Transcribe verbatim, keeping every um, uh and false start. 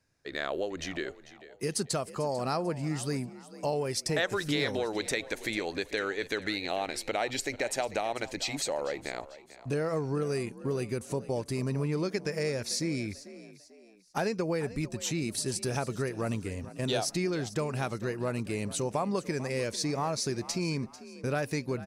right now, what would you do? It's a tough call, and I would usually always take every the field. Gambler would take the field if they're if they're being honest, but I just think that's how dominant the Chiefs are right now. They're a really, really good football team, and when you look at the A F C, I think the way to beat the Chiefs is to have a great running game, and yeah. the Steelers don't have a great running game. So if I'm looking in the A F C, honestly, the team that I think would